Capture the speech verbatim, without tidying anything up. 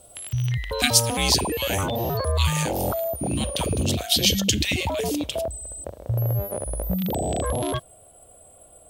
That's the reason why I have not done those live sessions. Today I thought of